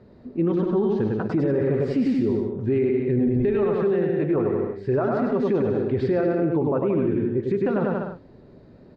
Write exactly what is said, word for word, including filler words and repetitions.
y no se producen. Si en el ejercicio del Ministerio de Relaciones Exteriores se dan situaciones que sean incompatibles, existen las